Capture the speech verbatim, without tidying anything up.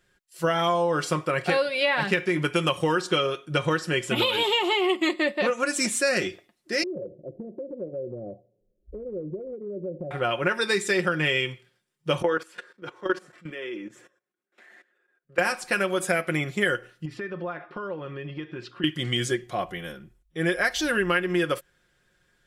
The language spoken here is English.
Frau or something. I can't. Oh yeah. I can't think. But then the horse go. The horse makes a noise. what, what does he say? Damn! I can't think of it right now. Anyway, what I'm talking about. Whenever they say her name, the horse, the horse neighs. That's kind of what's happening here. You say the Black Pearl, and then you get this creepy music popping in, and it actually reminded me of the